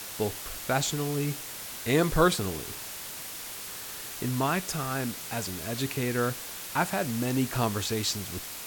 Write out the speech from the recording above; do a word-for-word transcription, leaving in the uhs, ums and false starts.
both professionally and personally. In my time as an educator, I've had many conversations with